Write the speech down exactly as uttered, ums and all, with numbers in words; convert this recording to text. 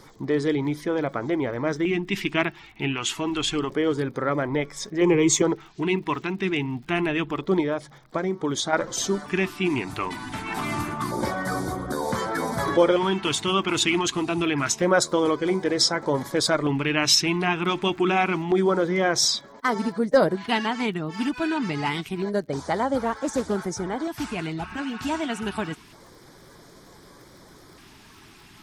desde el inicio de la pandemia, además de identificar en los fondos europeos del programa Next Generation una importante ventana de oportunidad para impulsar su crecimiento. Por el momento es todo, pero seguimos contándole más temas, todo lo que le interesa con César Lumbreras en Agropopular. Muy buenos días. Agricultor, ganadero, Grupo Nombela en Girindote y Talavera es el concesionario oficial en la provincia de los mejores